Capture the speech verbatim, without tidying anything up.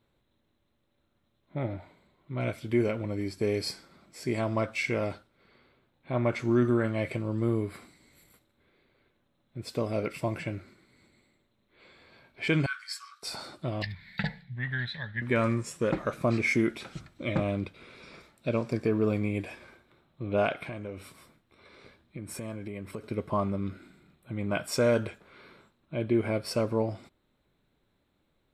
Huh. Might have to do that one of these days. See how much uh, how much Rugering I can remove and still have it function. I shouldn't have these thoughts. Um, Rugers are good guns that are fun to shoot, and I don't think they really need that kind of insanity inflicted upon them. I mean, that said, I do have several